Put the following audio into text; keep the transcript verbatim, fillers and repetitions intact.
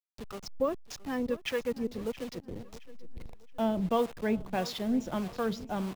What kind of triggered you to look into this? Uh, both great questions. Um, first, um,